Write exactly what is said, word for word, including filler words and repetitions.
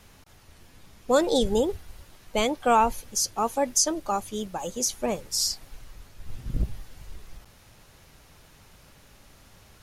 One evening, Pencroff is offered some coffee by his friends.